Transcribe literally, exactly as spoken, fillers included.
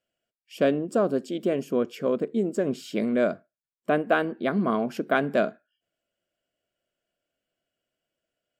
神照着基甸所求的印证行了，单单羊毛是干的。